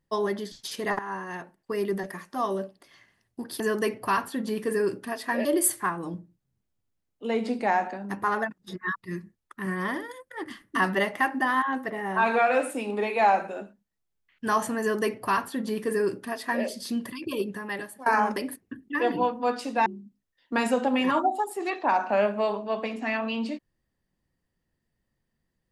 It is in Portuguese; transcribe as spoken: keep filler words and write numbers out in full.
bola de tirar coelho da cartola. O que eu dei quatro dicas, eu praticamente eles falam. Lady Gaga. A palavra mágica. Ah, abracadabra. Agora sim, obrigada. Nossa, mas eu dei quatro dicas, eu praticamente É, te entreguei, então é melhor você fazer uma Tá, bem fácil pra eu vou, mim. vou te dar. Mas eu também Tá. não vou facilitar, tá? Eu vou, vou pensar em alguém de